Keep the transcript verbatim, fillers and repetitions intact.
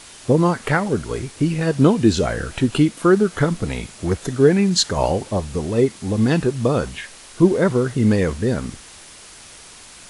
Though not cowardly, he had no desire to keep further company with the grinning skull of the late lamented Budge, whoever he may have been.